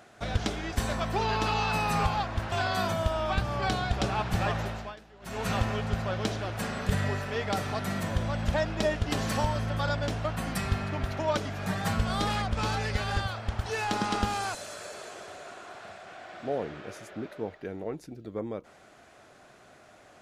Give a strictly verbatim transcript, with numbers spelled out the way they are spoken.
Mega und händelt die Chance, weil er mit dem Rücken zum Tor geht. Ah, Balinger! Ja! Moin, es ist Mittwoch, der neunzehnte November.